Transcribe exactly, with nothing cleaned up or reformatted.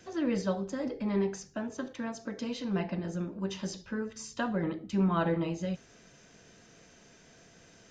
This has resulted in an expensive transportation mechanism which has proved stubborn to modernization.